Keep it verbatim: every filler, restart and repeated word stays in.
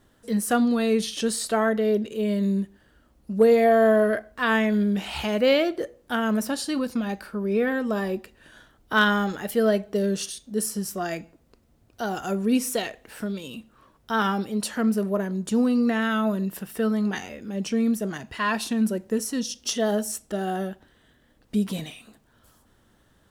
in some ways just started in where I'm headed, um, especially with my career. Like, um, I feel like there's, this is like a, a reset for me, um, in terms of what I'm doing now and fulfilling my, my dreams and my passions. Like, this is just the beginning.